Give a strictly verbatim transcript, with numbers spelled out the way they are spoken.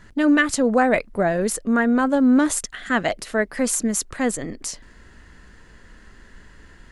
No matter where it grows, my mother must have it for a Christmas present.